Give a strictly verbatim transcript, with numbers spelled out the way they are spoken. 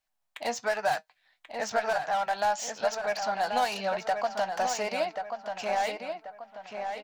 Es verdad, es verdad. Ahora las, las personas, no, y ahorita con tanta serie que hay,